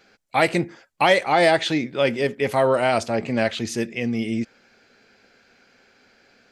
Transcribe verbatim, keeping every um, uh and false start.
I can, I, I actually like, if, if I were asked, I can actually sit in the East